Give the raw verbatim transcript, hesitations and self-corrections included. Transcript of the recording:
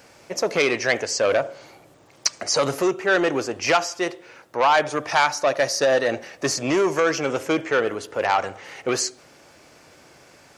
It's okay to drink a soda. And so the food pyramid was adjusted. Bribes were passed, like I said, and this new version of the food pyramid was put out. And it was